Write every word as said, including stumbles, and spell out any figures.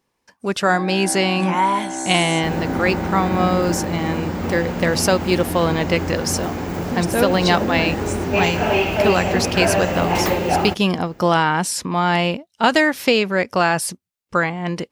which are amazing. Yes. And the great promos, and they're they're so beautiful and addictive. So I'm so filling up my my collector's case with those. Speaking of glass, my other favorite glass brand